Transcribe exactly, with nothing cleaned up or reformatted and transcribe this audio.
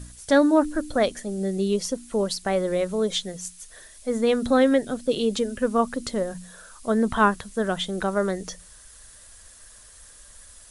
Still more perplexing than the use of force by the revolutionists is the employment of the agent provocateur on the part of the Russian government.